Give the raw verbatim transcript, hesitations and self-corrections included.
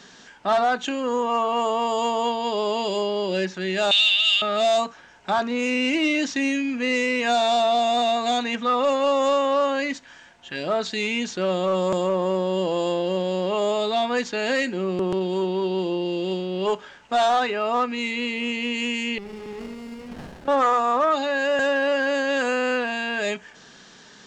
על התשועות ועל הניסים ועל הנפלאות שעשיסו לעמנו בימים ההם